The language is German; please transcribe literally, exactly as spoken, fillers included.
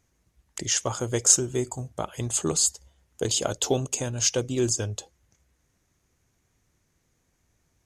Die schwache Wechselwirkung beeinflusst, welche Atomkerne stabil sind.